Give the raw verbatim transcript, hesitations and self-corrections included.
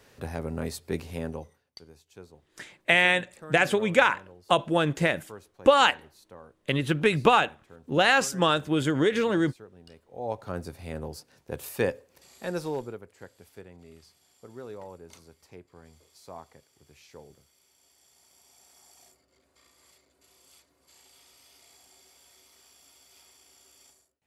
to have a nice big handle for this chisel. And that's what we got, up one-tenth. But, and it's a big but, last month was originally... We certainly make all kinds of handles that fit, and there's a little bit of a trick to fitting these, but really all it is is a tapering socket with a shoulder.